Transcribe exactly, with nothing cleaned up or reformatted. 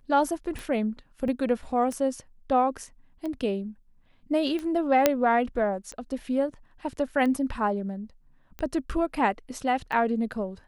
Laws have been framed for the good of horses, dogs, and game; nay, even the very wild birds of the field have their friends in Parliament, but the poor cat is left out in the cold.